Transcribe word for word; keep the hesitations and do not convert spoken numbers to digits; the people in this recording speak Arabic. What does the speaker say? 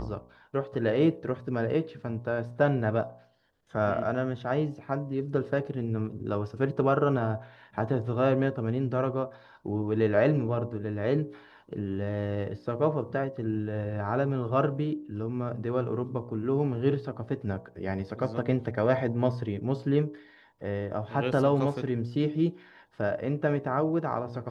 لحظة، رحت لقيت، رحت ما لقيتش، فانت استنى بقى. مم. فانا مش عايز حد يفضل فاكر ان لو سافرت بره انا حياتي هتتغير مية وتمانين درجة. وللعلم برضو، للعلم ال- الثقافة بتاعت العالم الغربي اللي هم دول أوروبا كلهم غير ثقافتنا. يعني ثقافتك بالظبط. أنت كواحد مصري مسلم، آه، أو غير حتى لو ثقافة. مصري مسيحي، فأنت متعود على ثقافة